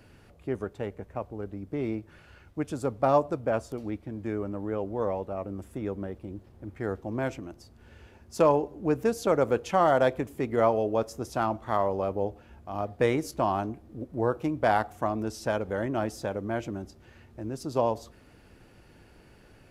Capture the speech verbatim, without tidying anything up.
give or take a couple of dB, which is about the best that we can do in the real world out in the field making empirical measurements. So with this sort of a chart, I could figure out, well, what's the sound power level uh, based on working back from this set, a very nice set of measurements. And this is all